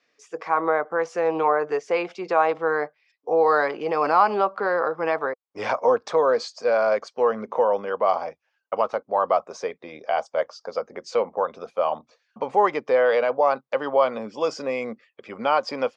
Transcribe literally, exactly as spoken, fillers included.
it's the camera person or the safety diver or, you know, an onlooker or whatever. Yeah, or a tourist uh, exploring the coral nearby. I want to talk more about the safety aspects because I think it's so important to the film. Before we get there, and I want everyone who's listening, if you've not seen the